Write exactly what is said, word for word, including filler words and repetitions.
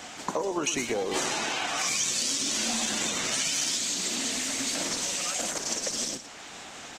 Over she goes.